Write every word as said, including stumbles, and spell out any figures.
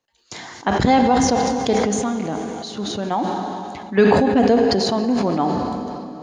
Après avoir sorti quelques singles sous ce nom, le groupe adopte son nouveau nom.